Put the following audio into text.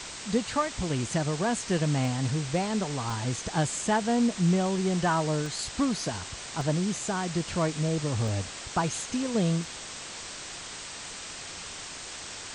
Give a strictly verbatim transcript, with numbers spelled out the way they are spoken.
Detroit police have arrested a man who vandalized a seven million dollars spruce-up of an East Side Detroit neighborhood by stealing